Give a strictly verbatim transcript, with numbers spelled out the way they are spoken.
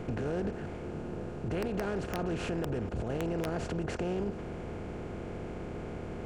good. Danny Dimes probably shouldn't have been playing in last week's game.